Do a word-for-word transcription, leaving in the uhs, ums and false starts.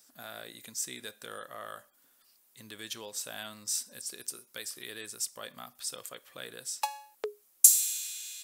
uh, you can see that there are individual sounds. It's it's a, basically it is a sprite map. So if I play this,